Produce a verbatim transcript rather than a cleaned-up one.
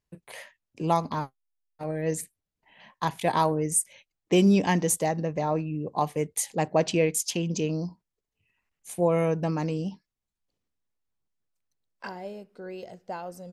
long hours after hours, then you understand the value of it, like what you're exchanging for the money. I agree a thousand